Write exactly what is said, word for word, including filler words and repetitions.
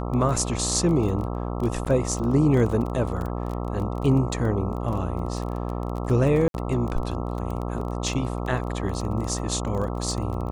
Master Simeon, with face leaner than ever and in-turning eyes, glared impotently at the chief actors in this historic scene.